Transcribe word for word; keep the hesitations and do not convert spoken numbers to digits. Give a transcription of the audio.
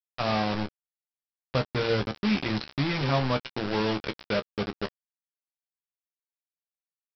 Um, but the, the key is seeing how much the world accepts of the